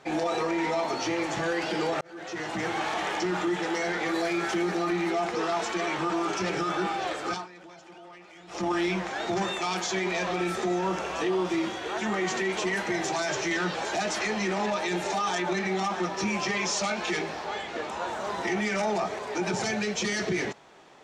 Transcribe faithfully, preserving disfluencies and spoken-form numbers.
One, they're leading off with James Harrington, the one hundred champion. Duke Regan in lane two, they're leading off with their outstanding hurdler, Ted Herger. Valley of West Des Moines in three. Fort Dodge Saint Edmund in four. They were the two A state champions last year. That's Indianola in five, leading off with T J Sunkin. Indianola, the defending champion.